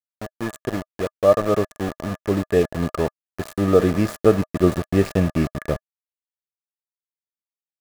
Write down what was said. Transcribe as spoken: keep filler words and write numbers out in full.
scritti apparvero su Il Politecnico e sulla Rivista di Filosofia Scientifica.